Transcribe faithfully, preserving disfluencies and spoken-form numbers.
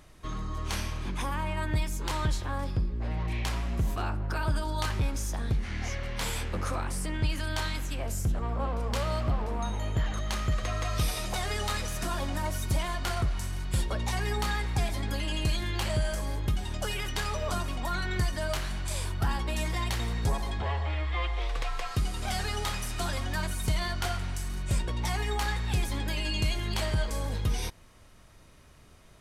High on this moonshine, fuck all the warning signs. We're crossing these lines, yes, so everyone's calling us taboo, but everyone isn't me and you. We just do what we wanna do. Why be like that? Everyone's calling us taboo, but everyone isn't me and you.